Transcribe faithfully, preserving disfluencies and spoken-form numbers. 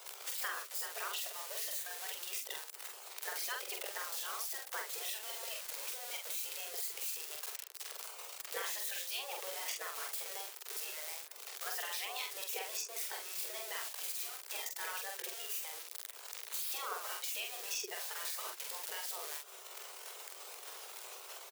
Так, запрашиваем выход своего регистра, но все-таки продолжался поддерживаемый бурными усилиями собеседник. Наши суждения были основательны, дельны. Возражения отличались снисходительной мягкостью и осторожным приличием. С тем мы вообще вели себя хорошо и благоразумно.